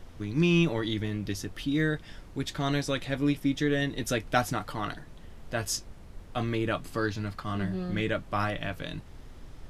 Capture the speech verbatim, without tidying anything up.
Me or even Disappear, which Connor's like heavily featured in. It's like, that's not Connor. That's a made up version of Connor, mm-hmm. made up by Evan.